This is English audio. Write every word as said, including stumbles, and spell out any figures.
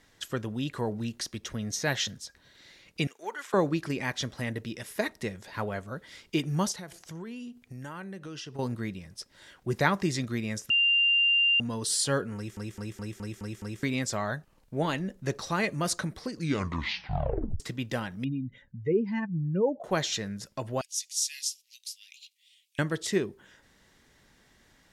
for the week or weeks between sessions. In order for a weekly action plan to be effective, however, it must have three non-negotiable ingredients. Without these ingredients, the most certainly leaf, leaf, leaf, leaf, leaf, leaf ingredients are: one, the client must completely understand to be done, meaning they have no questions of what success looks like. Number two,